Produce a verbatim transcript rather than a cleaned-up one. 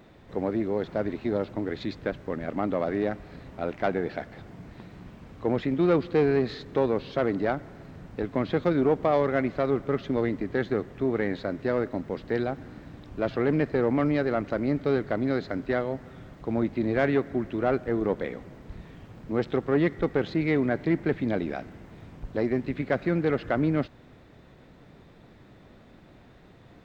Como digo, está dirigido a los congresistas, pone Armando Abadía, alcalde de Jaca. Como sin duda ustedes todos saben ya, el Consejo de Europa ha organizado el próximo veintitrés de octubre en Santiago de Compostela la solemne ceremonia de lanzamiento del Camino de Santiago como itinerario cultural europeo. Nuestro proyecto persigue una triple finalidad: la identificación de los caminos